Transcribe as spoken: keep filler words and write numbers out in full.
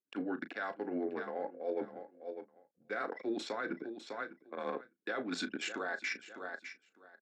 toward the Capitol and all, all of all of that whole side of it. Uh, that was a distraction. distraction.